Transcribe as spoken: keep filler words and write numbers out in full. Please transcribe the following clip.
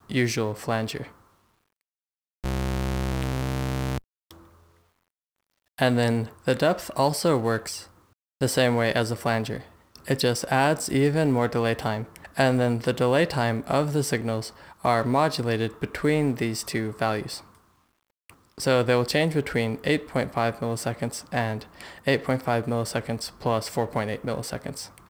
usual flanger. And then the depth also works the same way as a flanger. It just adds even more delay time, and then the delay time of the signals are modulated between these two values. So they will change between eight point five milliseconds and eight point five milliseconds plus four point eight milliseconds.